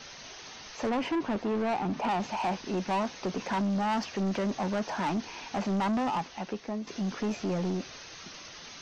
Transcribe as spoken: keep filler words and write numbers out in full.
Selection criteria and tests have evolved to become more stringent over time as the number of applicants increase yearly.